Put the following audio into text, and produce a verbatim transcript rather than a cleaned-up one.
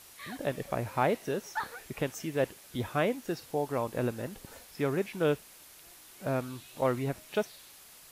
And if I hide this, you can see that behind this foreground element, the original, um, or we have just